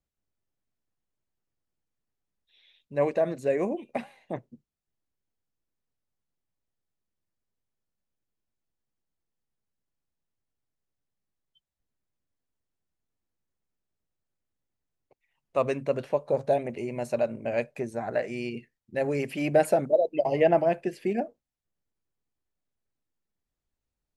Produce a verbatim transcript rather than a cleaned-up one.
ناوي تعمل زيهم؟ طب انت بتفكر تعمل ايه مثلا؟ مركز على ايه؟ ناوي في مثلا بلد معينة مركز فيها؟